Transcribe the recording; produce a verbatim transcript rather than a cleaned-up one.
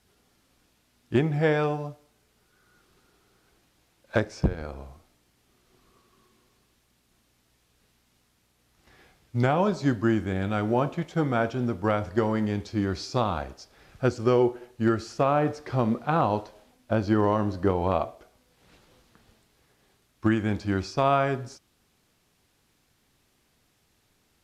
Inhale, exhale. Now as you breathe in, I want you to imagine the breath going into your sides, as though your sides come out as your arms go up. Breathe into your sides.